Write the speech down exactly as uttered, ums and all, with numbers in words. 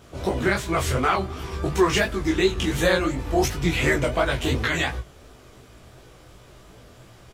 O Congresso Nacional, o projeto de lei que zera o imposto de renda para quem ganha